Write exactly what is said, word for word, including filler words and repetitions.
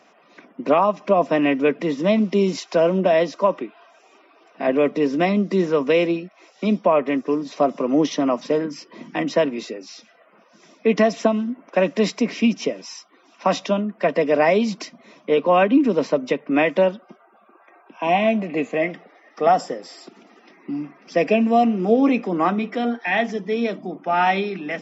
Draft of an advertisement is termed as copy. Advertisement is a very important tool for promotion of sales and services. It has some characteristic features. First one, categorized according to the subject matter and different classes. Second one, more economical as they occupy less